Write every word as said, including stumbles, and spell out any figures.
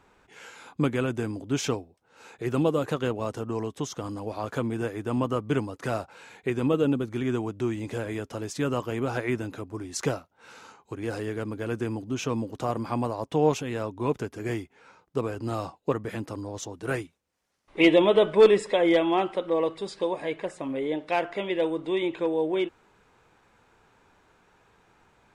magaalada muqdisho. ciidamada ka qayb qaata dhoolatuskan waxaa ka mid ah ciidamada birmadka, ciidamada nabadgelyada wadooyinka iyo talisyada qaybaha ciidanka booliiska. wariyahayaga magaalada muqdisho mukhtaar maxamed catoosh ayaa goobta tegey, dabeedna warbixinta noo soo diray. ciidamada booliiska ayaa maanta dhoolatuska waxay ka sameeyeen qaar ka mid ah wadooyinka waaweyn